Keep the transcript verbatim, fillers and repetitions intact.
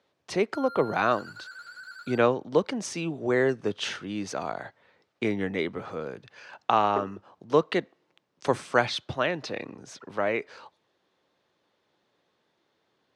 Take a look around. You know, look and see where the trees are in your neighborhood. Um, look at for fresh plantings, right?